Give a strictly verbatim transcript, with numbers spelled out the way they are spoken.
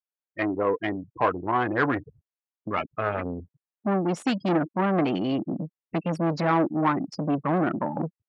and go and party line everything. Right. Um Well, we seek uniformity because we don't want to be vulnerable.